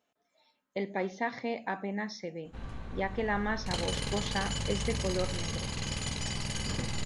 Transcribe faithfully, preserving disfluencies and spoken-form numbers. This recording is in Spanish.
El paisaje apenas se ve, ya que la masa boscosa es de color negro.